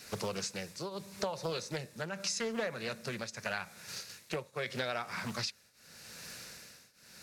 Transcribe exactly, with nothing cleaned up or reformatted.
ことをですね、ずっとそうですねななきせいぐらいまでやっておりましたから、今日ここへ来ながら昔